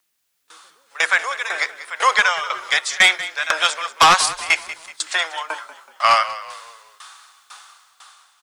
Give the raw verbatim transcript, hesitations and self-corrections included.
But if I do get a, if I do get a get stream, then I'm just going to pass the stream on uh,